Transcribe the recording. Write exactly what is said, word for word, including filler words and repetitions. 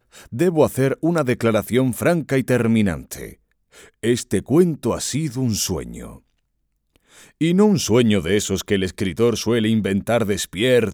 Debo hacer una declaración franca y terminante. Este cuento ha sido un sueño. Y no un sueño de esos que el escritor suele inventar despierto